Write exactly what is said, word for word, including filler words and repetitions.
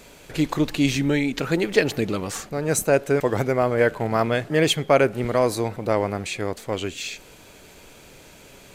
Takiej krótkiej zimy i trochę niewdzięcznej dla Was. No niestety, pogodę mamy jaką mamy. Mieliśmy parę dni mrozu, udało nam się otworzyć